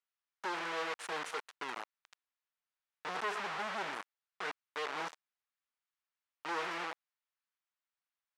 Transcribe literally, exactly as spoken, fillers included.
to your sense experience. That is the beginning.